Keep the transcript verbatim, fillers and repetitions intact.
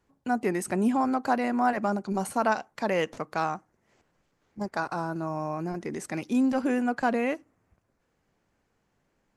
なんていうんですか、日本のカレーもあれば、なんかマサラカレーとか、なんかあの、なんていうんですかね、インド風のカレー